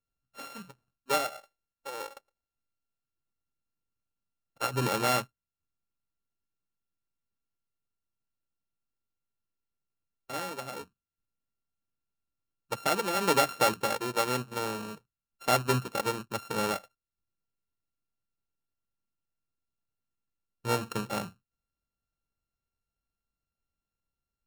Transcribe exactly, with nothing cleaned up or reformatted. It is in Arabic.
لا بعد الأذان. أيوة ده حقيقي. بس عادل إمام مدخل تقريبا إنه ساعات بنته تقريبا بتمثل ولا لأ. ممكن اه